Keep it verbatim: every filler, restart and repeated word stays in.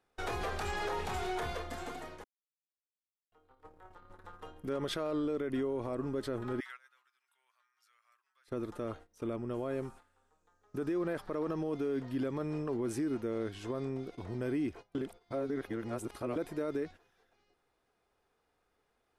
د مشال رادیو هارون بچا هنري غړي د اوریدونکو هم زه هارون بچا درته سلامونه وایم. د دې ونې خبرونه مو د ګیلمن وزیر د ژوند هنري حاضر خلک د